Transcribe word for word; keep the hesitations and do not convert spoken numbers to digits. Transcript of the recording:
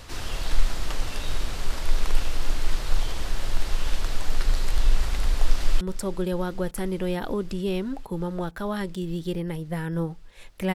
Mũtongoria wa ngwatanĩro ya O D M kuma mwaka wa ngiri igĩrĩ na ithano.